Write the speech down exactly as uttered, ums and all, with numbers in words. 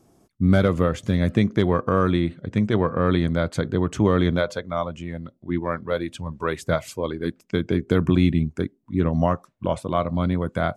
metaverse thing. I think they were early. I think they were early in that. Te- they were too early in that technology, and we weren't ready to embrace that fully. They, they, they they're bleeding. They, you know, Mark lost a lot of money with that.